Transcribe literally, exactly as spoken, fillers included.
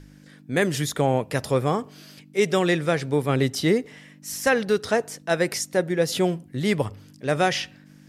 même jusqu'en quatre-vingts. Et dans l'élevage bovin laitier, salle de traite avec stabulation libre. La vache